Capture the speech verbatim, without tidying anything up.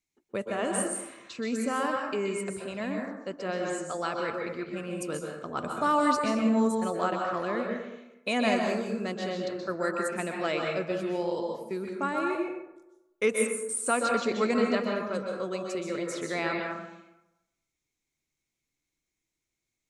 with us. Teresa is a painter that does elaborate figure paintings with a lot of flowers, animals, and a lot of color. Anna, you mentioned her work is kind of like a visual food fight. It's such a treat. We're going to definitely put a link to your Instagram.